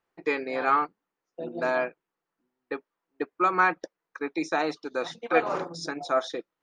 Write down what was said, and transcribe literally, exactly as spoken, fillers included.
In Iran, the dip- diplomat criticized the strict censorship.